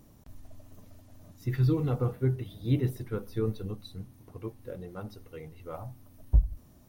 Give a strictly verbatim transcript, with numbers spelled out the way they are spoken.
Sie versuchen aber auch wirklich jede Situation zu nutzen, um Produkte an den Mann zu bringen, nicht wahr?